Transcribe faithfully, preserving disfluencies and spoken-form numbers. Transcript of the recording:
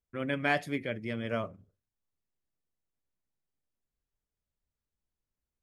उन्होंने मैच भी कर दिया मेरा।